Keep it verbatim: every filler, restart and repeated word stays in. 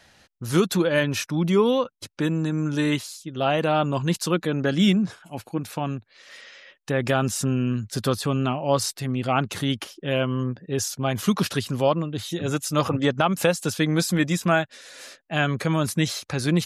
virtuellen Studio. Ich bin nämlich leider noch nicht zurück in Berlin aufgrund von der ganzen Situation in Nahost, dem Iran-Krieg, ähm, ist mein Flug gestrichen worden und ich äh, sitze noch in Vietnam fest. Deswegen müssen wir diesmal, ähm, können wir uns nicht persönlich